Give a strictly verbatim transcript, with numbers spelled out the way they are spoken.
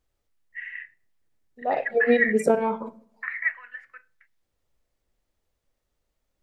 لا، تحب جميل أحرق بصراحة. أحرق ولا أسكت؟